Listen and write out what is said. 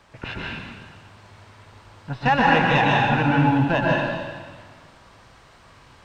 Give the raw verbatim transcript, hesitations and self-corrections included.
The celebrity removed first.